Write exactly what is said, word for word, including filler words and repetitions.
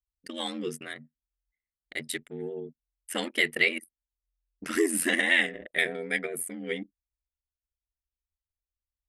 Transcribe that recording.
Longos, né. É tipo, são o quê? três? Pois é, é um negócio muito